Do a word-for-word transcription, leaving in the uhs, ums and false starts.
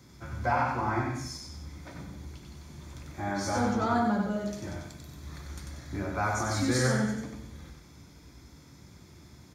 back lines. And still back drawing my bud. Yeah. Yeah, back lines there.